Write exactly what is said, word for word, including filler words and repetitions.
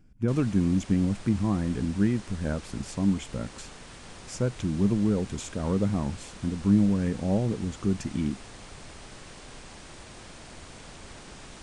the other dunes being left behind and grieved perhaps in some respects, set to with a will to scour the house and to bring away all that was good to eat.